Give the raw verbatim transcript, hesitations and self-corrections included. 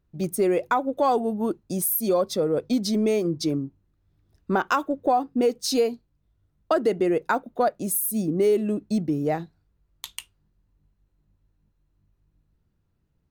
bitere akwụkwọ ọgụgụ isii ọ chọrọ iji mee njem. Ma akwụkwọ mechie, o debere akwụkwọ isii n'elu ibe ya.